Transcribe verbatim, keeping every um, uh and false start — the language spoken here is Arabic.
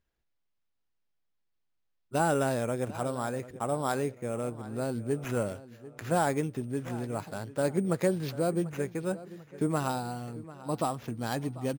لا لا يا راجل، حرام عليك حرام عليك يا راجل، لا البيتزا كفايه عجينة البيتزا دي لوحدها. انت اكيد ما اكلتش بقى بيتزا كده في مع مطعم في المعادي بجد